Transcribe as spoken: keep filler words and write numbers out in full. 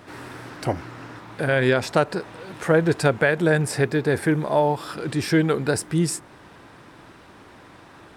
Tom. Äh, ja, statt Predator Badlands hätte der Film auch Die Schöne und das Biest